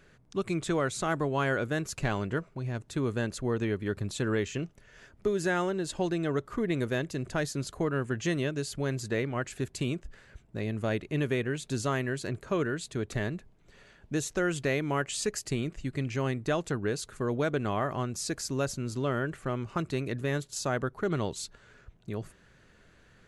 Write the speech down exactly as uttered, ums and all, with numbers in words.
Looking to our CyberWire events calendar, we have two events worthy of your consideration. Booz Allen is holding a recruiting event in Tysons Corner, Virginia this Wednesday, March fifteenth. They invite innovators, designers, and coders to attend. This Thursday, March sixteenth, you can join Delta Risk for a webinar on six lessons learned from hunting advanced cyber criminals. You'll